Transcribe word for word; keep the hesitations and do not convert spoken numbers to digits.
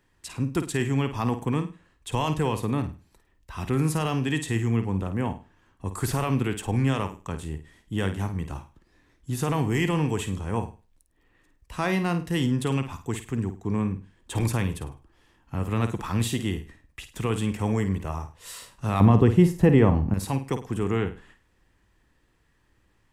잔뜩 제 흉을 봐놓고는 저한테 와서는 다른 사람들이 제 흉을 본다며 그 사람들을 정리하라고까지 이야기합니다. 이 사람 왜 이러는 것인가요? 타인한테 인정을 받고 싶은 욕구는 정상이죠. 그러나 그 방식이 비틀어진 경우입니다. 아마도 히스테리형 성격 구조를